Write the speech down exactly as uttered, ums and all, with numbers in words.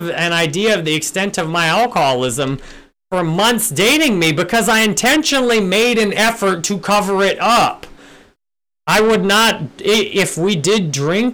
an idea of the extent of my alcoholism for months dating me because I intentionally made an effort to cover it up. I would not, if we did drink